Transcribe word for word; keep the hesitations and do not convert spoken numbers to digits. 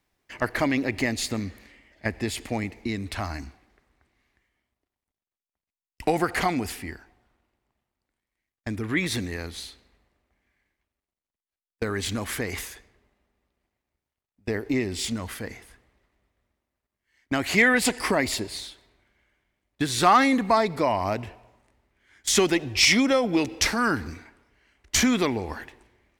are coming against them at this point in time. Overcome with fear. And the reason is there is no faith. There is no faith. Now here is a crisis designed by God so that Judah will turn to the Lord